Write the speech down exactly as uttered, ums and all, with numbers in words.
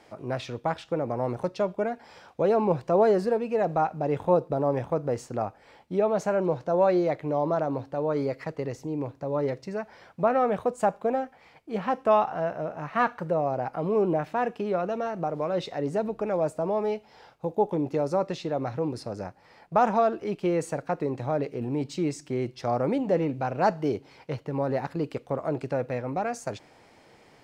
نشر و پخش کنه، به نام خود چاپ کنه و یا محتوای از رو بگیره برای خود به نام خود به اصطلاح، یا مثلا محتوای یک نامه را، محتوای یک خط رسمی، محتوای یک چیز به نام خود ثبت کنه. ای حتی حق داره امون نفر که ای آدم بر بالایش عریضه بکنه و از تمام حقوق و امتیازاتش را محروم بسازه. بر حال ای که سرقت و انتحال علمی چیست که چهارمین دلیل بر رد احتمال عقلی که قرآن کتاب پیغمبر است.